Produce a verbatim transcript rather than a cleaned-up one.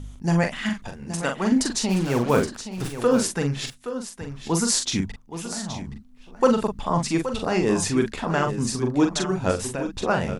Now it happens that when Titania awoke, the first thing she first thing was a stupid was a stupid one of a party of players who had come out into the wood to rehearse their play.